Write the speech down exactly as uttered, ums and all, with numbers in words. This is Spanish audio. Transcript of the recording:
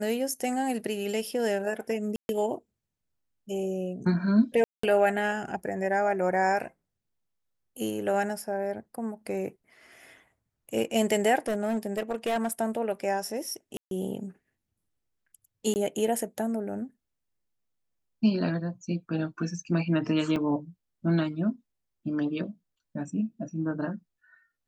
ellos tengan el privilegio de verte en vivo, eh, Ujú. creo que lo van a aprender a valorar y lo van a saber como que eh, entenderte, ¿no? Entender por qué amas tanto lo que haces y, y ir aceptándolo, ¿no? Sí, la verdad sí, pero pues es que imagínate, ya llevo un año y medio casi haciendo drag.